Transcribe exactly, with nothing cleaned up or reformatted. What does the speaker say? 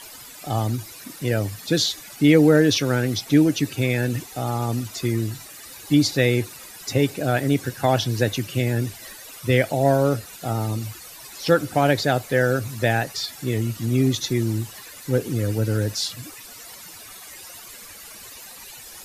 Um, you know, just be aware of your surroundings. Do what you can um, to be safe. Take uh, any precautions that you can. There are um, certain products out there that you know you can use to, you know, whether it's